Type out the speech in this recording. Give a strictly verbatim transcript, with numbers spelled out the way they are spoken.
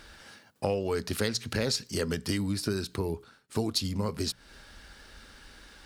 Og det falske pas, jamen det udstedes på få timer, hvis